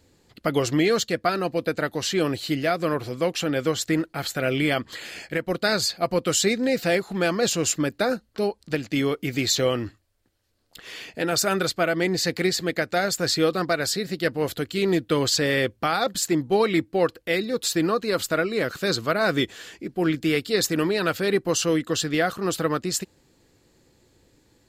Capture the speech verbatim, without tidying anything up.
Παγκοσμίως και πάνω από τετρακόσιες χιλιάδες Ορθοδόξων εδώ στην Αυστραλία. Ρεπορτάζ από το Σίδνεϊ θα έχουμε αμέσως μετά το δελτίο ειδήσεων. Ένας άντρας παραμένει σε κρίσιμη κατάσταση όταν παρασύρθηκε από αυτοκίνητο σε pub στην πόλη Port Elliot στη Νότια Αυστραλία χθες βράδυ. Η πολιτιακή αστυνομία αναφέρει πως ο εικοσιδυάχρονος τραυματίστηκε